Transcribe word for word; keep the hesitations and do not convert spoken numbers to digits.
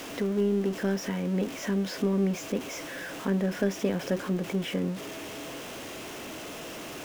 doing because I make some small mistakes on the first day of the competition.